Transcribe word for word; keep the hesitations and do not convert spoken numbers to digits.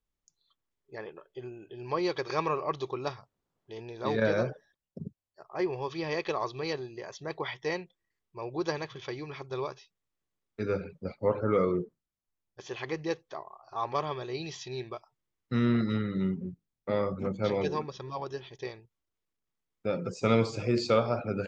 يعني ال- الميه كانت غامره الارض كلها، لان لو كده. ياه. ايوه، هو في هياكل عظميه لاسماك وحيتان موجوده هناك في الفيوم لحد دلوقتي. ايه ده ده حوار حلو قوي. بس الحاجات ديت اعمارها ملايين السنين بقى. امم أمم. اه انا فاهم عشان كده قصدك. هم سموها وادي الحيتان. لا بس انا مستحيل الصراحه احنا